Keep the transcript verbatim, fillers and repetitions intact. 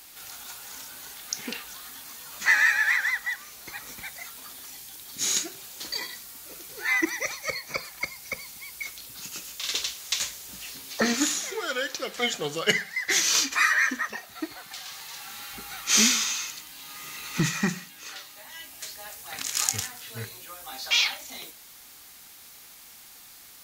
Mano, que peixe não sai.